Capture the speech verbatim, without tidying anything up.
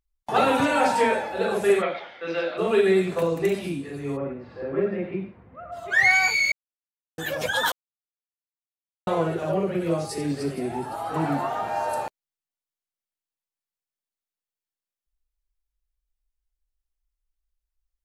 I was going to ask you a little favour. There's a lovely lady called Nikki in the audience. Uh, where's Nikki? I want to bring you on stage, Nikki. Maybe.